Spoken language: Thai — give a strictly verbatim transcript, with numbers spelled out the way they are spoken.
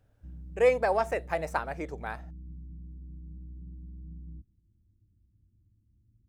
เร่งแปลว่าเสร็จภายในสามนาทีถูกไหม